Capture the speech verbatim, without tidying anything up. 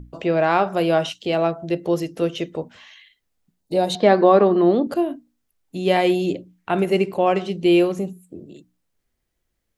piorava, e eu acho que ela depositou, tipo, eu acho que é agora ou nunca, e aí a misericórdia de Deus